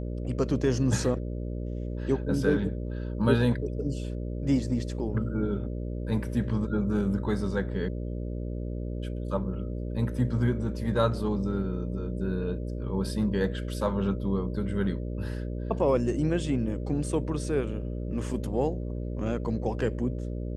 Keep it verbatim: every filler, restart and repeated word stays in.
E para tu teres noção, eu é sério? Mas em que... Diz, diz, desculpa. De, em que tipo de, de, de coisas é que expressavas? Em que tipo de, de atividades ou, de, de, de, ou assim é que expressavas a tua, o teu desvario? Opa, olha, imagina, começou por ser no futebol, não é? Como qualquer puto.